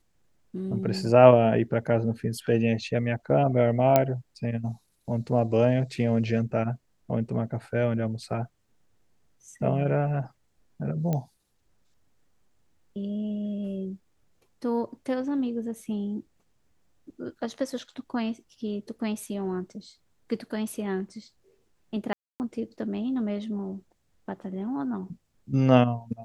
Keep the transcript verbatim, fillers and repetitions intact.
Não Hum, precisava ir para casa no fim do expediente. Tinha minha cama, meu armário, tinha onde tomar banho, tinha onde jantar, onde tomar café, onde almoçar. Então sei. era, era bom. E tu, teus amigos, assim, as pessoas que tu conhece, que tu conheciam antes, que tu conhecia antes, entraram contigo também no mesmo batalhão ou não? Não,